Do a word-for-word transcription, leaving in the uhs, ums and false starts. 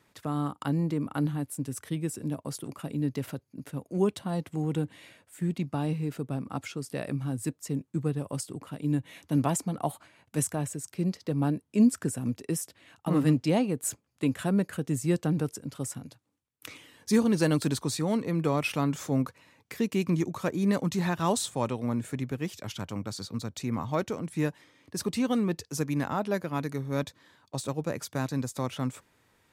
war an dem Anheizen des Krieges in der Ostukraine, der ver- verurteilt wurde für die Beihilfe beim Abschuss der M H siebzehn über der Ostukraine, dann weiß man auch, wes Geistes Kind der Mann insgesamt ist. Aber mhm. wenn der jetzt den Kreml kritisiert, dann wird es interessant. Sie hören die Sendung zur Diskussion im Deutschlandfunk. Krieg gegen die Ukraine und die Herausforderungen für die Berichterstattung, das ist unser Thema heute. Und wir diskutieren mit Sabine Adler, gerade gehört, Osteuropa-Expertin des Deutschlandfunks.